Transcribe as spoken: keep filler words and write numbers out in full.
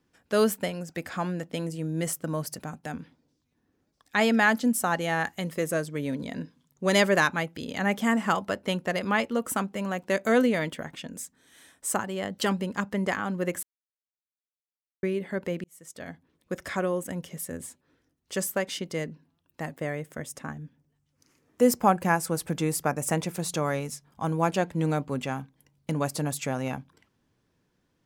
those things become the things you miss the most about them. I imagine Sadia and Fiza's reunion, whenever that might be, and I can't help but think that it might look something like their earlier interactions. Sadia jumping up and down with excitement to greet her baby sister with cuddles and kisses, just like she did that very first time. This podcast was produced by the Centre for Stories on Wajak Noongar Boodja in Western Australia.